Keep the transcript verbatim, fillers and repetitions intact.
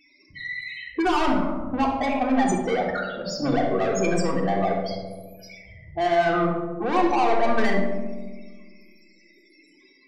Hyvä on. No ehkä minä sitten jatkan, jos meillä tulee siinä suunnilleen valmis. Öö, mulla on täällä tämmönen